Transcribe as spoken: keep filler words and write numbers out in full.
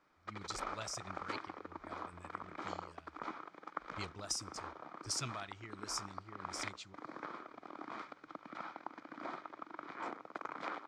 you would just bless it and break it, Lord God, and that it would be, uh, be a blessing to, to somebody here listening here in the sanctuary.